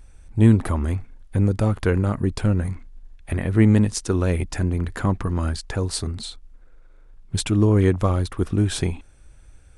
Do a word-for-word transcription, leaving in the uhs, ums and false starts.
Noon coming, and the doctor not returning, and every minute's delay tending to compromise Tellson's. Mister Lorry advised with Lucy.